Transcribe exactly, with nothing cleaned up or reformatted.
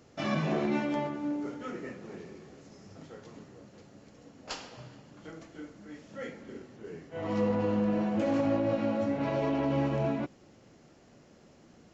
Do it again, please. I'm sorry, what did you want? Two, two, three, three, two, three.